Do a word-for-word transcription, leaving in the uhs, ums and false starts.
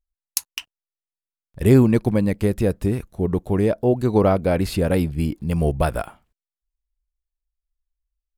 Rĩu nĩ kũmenyekete atĩ kũndũ kũrĩa ũngĩgũra ngari cia raithi nĩ Mombatha.